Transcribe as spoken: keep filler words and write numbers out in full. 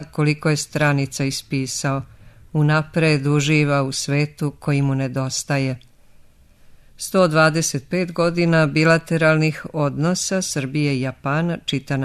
koliko je stranica ispisao, unapred uživa u svetu koji mu nedostaje. sto dvadeset pet godina bilateralnih odnosa Srbije i Japana, čita